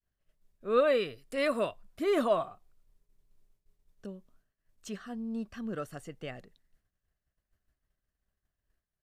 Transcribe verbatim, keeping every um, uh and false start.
おい、テーホ、テーホと、地半にたむろさせてある。